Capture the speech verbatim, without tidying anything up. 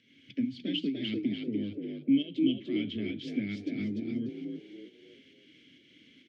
and especially happy for multiple projects that uh, were